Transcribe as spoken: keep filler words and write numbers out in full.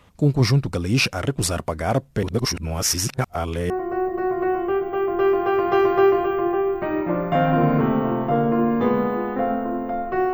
com o conjunto galês a recusar pagar pelo negócio não assise a lei.